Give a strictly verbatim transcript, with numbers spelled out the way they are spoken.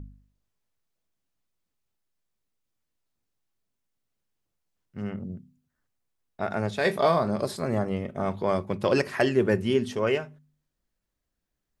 مم. انا شايف اه انا اصلا يعني أنا كنت اقول لك حل بديل شويه.